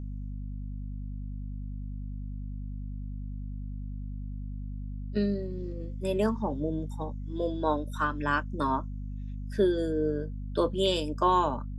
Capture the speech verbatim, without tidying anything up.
อืมในเรื่องของมุมของมุมมองความรักเนาะคือตัวพี่เองก็